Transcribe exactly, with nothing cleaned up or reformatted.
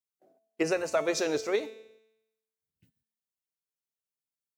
Is an established industry?